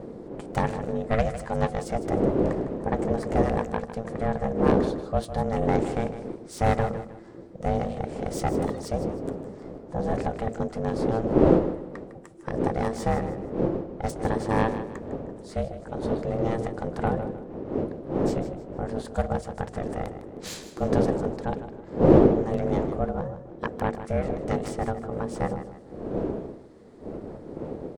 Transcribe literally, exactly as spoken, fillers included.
guitarra en mi bridge con F siete para que nos quede la parte inferior del mouse justo en el eje cero del eje Z, ¿sí? Entonces lo que a continuación faltaría hacer es trazar, ¿sí?, con sus líneas de control, ¿sí?, por sus curvas a partir de puntos de control, una línea curva a partir del cero coma cero.